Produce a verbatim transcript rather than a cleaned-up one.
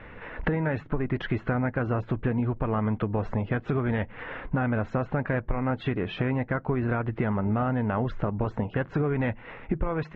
trinaest političkih stranaka zastupljenih u parlamentu Bosne i Hercegovine. Namjera sastanka je pronaći rješenje kako izraditi amandmane na Ustav Bosne i Hercegovine i provesti